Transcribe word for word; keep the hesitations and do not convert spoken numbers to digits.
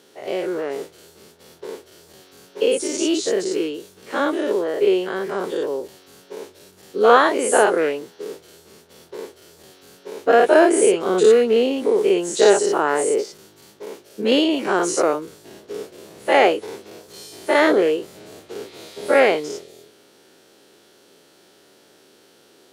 Amen. It is easy to be comfortable at being uncomfortable. Life is suffering. But focusing on doing meaningful things justifies it. Meaning comes from faith, family, friends,